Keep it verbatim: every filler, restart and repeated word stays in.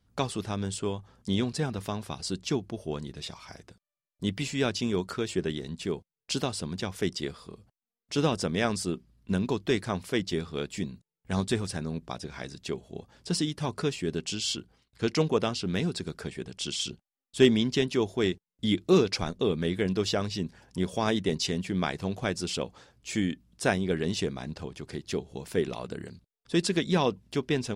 告诉他们说，你用这样的方法是救不活你的小孩的，你必须要经由科学的研究，知道什么叫肺结核，知道怎么样子能够对抗肺结核菌，然后最后才能把这个孩子救活。这是一套科学的知识，可是中国当时没有这个科学的知识，所以民间就会以讹传讹，每个人都相信你花一点钱去买通刽子手，去蘸一个人血馒头就可以救活肺痨的人。所以这个药就变成